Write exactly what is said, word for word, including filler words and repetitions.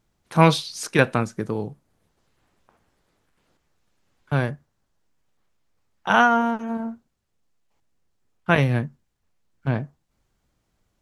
楽し、好きだったんですけど、はい。ああ、はいはい、はい。